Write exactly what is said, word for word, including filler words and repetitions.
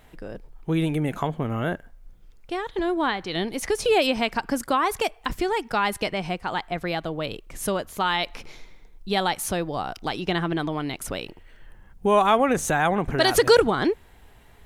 Good. Well, you didn't give me a compliment on it. Yeah, I don't know why I didn't. It's because you get your hair cut. Because guys get, I feel like guys get their hair cut like every other week. So it's like, yeah, like, so what? Like, you're going to have another one next week. Well, I want to say, I want to put it out But it's a there. good one.